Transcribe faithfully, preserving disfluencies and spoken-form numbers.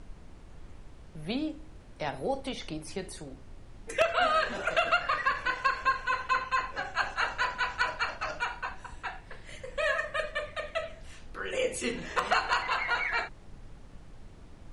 Wie erotisch geht's hier zu? Blödsinn!